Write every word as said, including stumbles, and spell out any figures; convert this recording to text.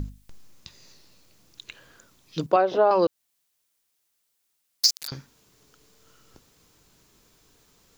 Ну, пожалуйста.